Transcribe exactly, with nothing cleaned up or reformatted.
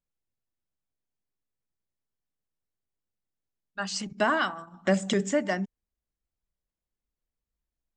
Bah, je sais pas, hein, parce que tu sais, Damien,